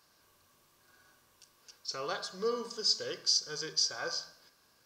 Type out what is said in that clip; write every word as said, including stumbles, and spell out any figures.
So let's move the sticks, as it says,